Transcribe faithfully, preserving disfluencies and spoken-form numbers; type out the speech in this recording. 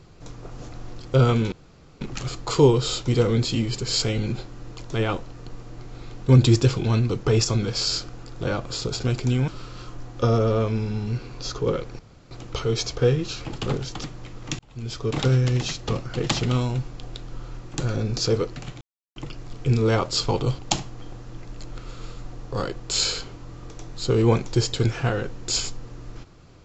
Um, of course, we don't want to use the same layout. We want to use a different one, but based on this layout. So let's make a new one. Um, let's call it post page. Post underscore page dot H T M L, and save it in the layouts folder. Right. So we want this to inherit